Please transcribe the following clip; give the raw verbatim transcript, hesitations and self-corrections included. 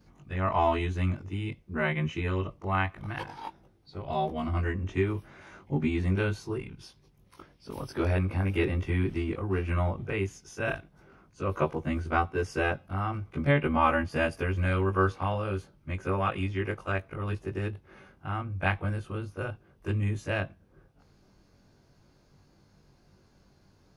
They are all using the Dragon Shield black matte. So all one hundred two will be using those sleeves. So let's go ahead and kind of get into the original base set. So a couple things about this set. Um, compared to modern sets, there's no reverse hollows. Makes it a lot easier to collect, or at least it did um, back when this was the, the new set.